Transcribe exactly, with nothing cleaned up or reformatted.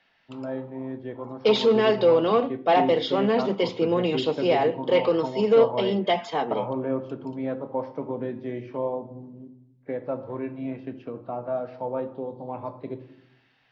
Es un alto honor para personas de testimonio social reconocido e intachable.